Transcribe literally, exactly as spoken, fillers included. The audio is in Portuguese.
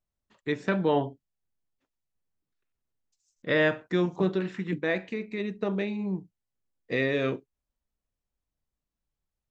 Esse é bom. É, porque o controle de feedback é que ele também é,